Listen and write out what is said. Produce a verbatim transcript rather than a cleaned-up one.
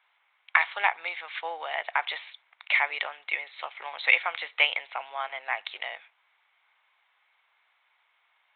I feel like moving forward, I've just carried on doing soft launch. So if I'm just dating someone and like, you know,